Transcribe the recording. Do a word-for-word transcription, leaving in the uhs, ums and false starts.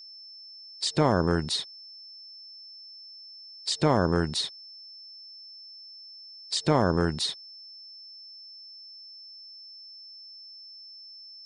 starwards, starwards, starwards.